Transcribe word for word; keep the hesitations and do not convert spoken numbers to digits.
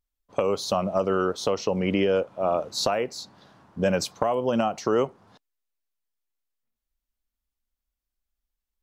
posts on other social media uh, sites, then it's probably not true.